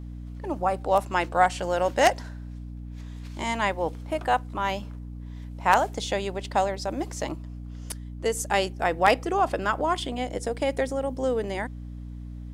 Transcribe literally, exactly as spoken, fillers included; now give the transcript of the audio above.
I'm going to wipe off my brush a little bit, and I will pick up my palette to show you which colors I'm mixing. This, I, I wiped it off. I'm not washing it. It's okay if there's a little blue in there.